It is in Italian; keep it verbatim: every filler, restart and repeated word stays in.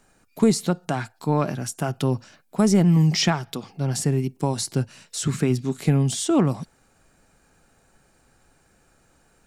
Questo attacco era stato quasi annunciato da una serie di post su Facebook che non solo